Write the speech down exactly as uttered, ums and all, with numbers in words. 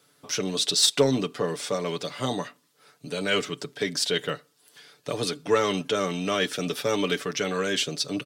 option was to stun the poor fellow with a hammer, and then out with the pig sticker. That was a ground-down knife in the family for generations, and